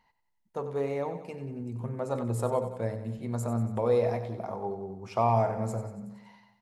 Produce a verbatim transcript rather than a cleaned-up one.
طب ممكن يكون مثلا بسبب ان في مثلا بواقي اكل او شعر مثلا،